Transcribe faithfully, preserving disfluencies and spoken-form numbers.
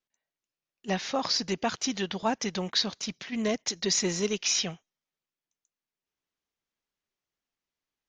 La force des partis de droite est donc sortie plus nette de ces élections.